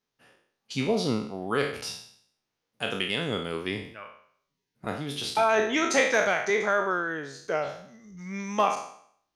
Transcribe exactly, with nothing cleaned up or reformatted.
he wasn't ripped at the beginning of the movie. No. Uh, he was just... Uh, you take that back. Dave Harbour's uh, muff.